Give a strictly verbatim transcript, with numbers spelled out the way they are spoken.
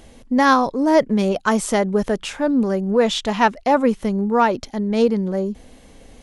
"Now let me," I said with a trembling wish to have everything right and maidenly.